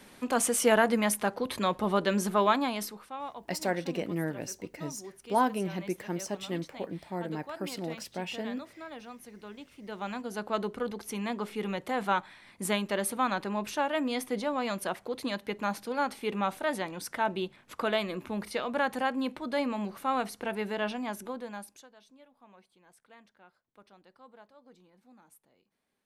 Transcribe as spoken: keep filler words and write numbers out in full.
Sesja Rady Miasta Kutno powodem zwołania jest uchwała o... I started to get nervous because blogging had become such an important part of my personal expression. Terenów należących do likwidowanego zakładu produkcyjnego firmy Teva. Zainteresowana tym obszarem jest działająca w Kutnie od piętnastu lat firma Frezenius Kabi. W kolejnym punkcie obrad radni podejmą uchwałę w sprawie wyrażenia zgody na sprzedaż nieruchomości na Sklęczkach. Początek obrad o godzinie dwunastej.